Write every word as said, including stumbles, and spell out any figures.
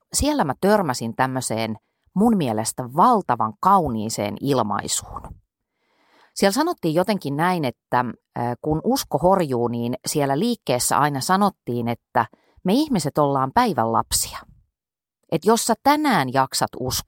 siellä mä törmäsin tämmöiseen mun mielestä valtavan kauniiseen ilmaisuun. Siellä sanottiin jotenkin näin, että kun usko horjuu, niin siellä liikkeessä aina sanottiin, että me ihmiset ollaan päivän lapsia. Että jos sä tänään jaksat uskoa,